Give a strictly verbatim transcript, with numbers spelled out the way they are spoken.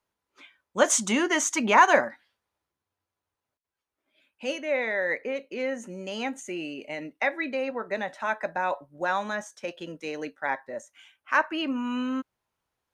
Let's do this together. Hey there, it is Nancy, and every day we're going to talk about wellness taking daily practice. Happy